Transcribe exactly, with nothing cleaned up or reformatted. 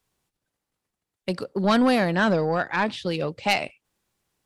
Like one way or another, we're actually okay.